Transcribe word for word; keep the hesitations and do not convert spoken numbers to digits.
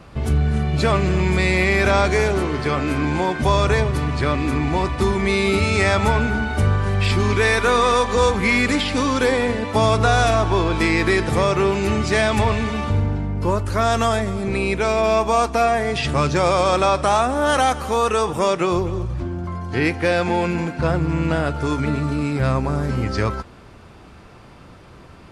জন্মের আগেও জন্ম পরেও জন্ম তুমি এমন সুরের গভীর সুরে পদাবলীর ধরুন যেমন কথা নয় নীরবতায় সজলতার আখর ভরো এ কেমন কান্না তুমি আমায় যখন